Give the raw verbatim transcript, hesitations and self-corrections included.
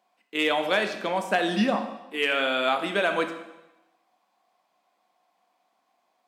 Et en vrai, j'ai commencé à le lire et euh, arrivé à la moitié.